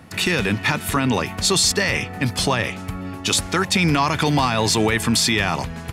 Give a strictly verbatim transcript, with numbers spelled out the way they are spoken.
kid and pet friendly, so stay and play. Just thirteen nautical miles away from Seattle.